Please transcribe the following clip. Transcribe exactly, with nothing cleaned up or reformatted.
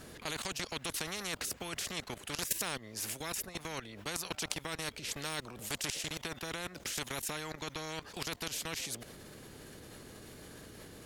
ale chodzi o docenienie społeczników, którzy sami, z własnej woli, bez oczekiwania jakichś nagród, wyczyścili ten teren, przywracają go do użyteczności.